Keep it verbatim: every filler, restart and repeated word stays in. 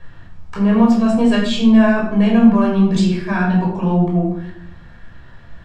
Nemoc vlastně začíná nejenom bolením břicha nebo kloubu,